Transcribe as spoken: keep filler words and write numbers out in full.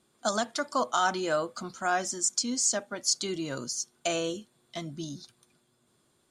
Electrical Audio comprises two separate studios, A and B.